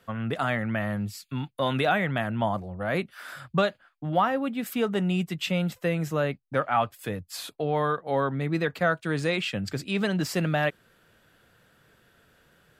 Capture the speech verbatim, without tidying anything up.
on the Iron Man's on the Iron Man model, right? But why would you feel the need to change things like their outfits or or maybe their characterizations? Because even in the cinematic